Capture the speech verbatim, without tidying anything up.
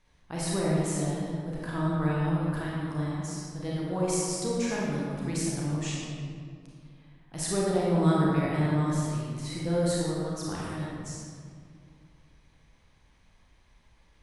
"I swear," he said, with a calm brow and a kindly glance, but in a voice still trembling with recent emotion. "I swear that I no longer bear animosity to those who were once my friends.